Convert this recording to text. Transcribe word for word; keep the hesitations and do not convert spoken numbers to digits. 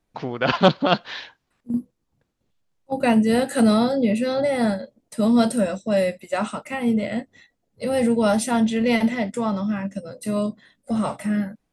苦的。我感觉可能女生练臀和腿会比较好看一点，因为如果上肢练太壮的话，可能就不好看。